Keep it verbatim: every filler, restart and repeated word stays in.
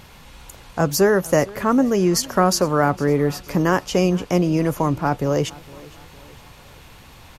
Observe that commonly used crossover operators cannot change any uniform population.